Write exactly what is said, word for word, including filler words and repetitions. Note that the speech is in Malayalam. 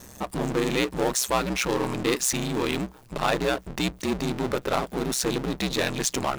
മുംബൈയിലെ വോക്സ് വാഗൺ ഷോറൂമിന്റെ സിഇഒയും ഭാര്യ ദീപ്തി ദീപു ബത്ര ഒരു സെലിബ്രിറ്റി ജേർണലിസ്റ്റുമാണ്.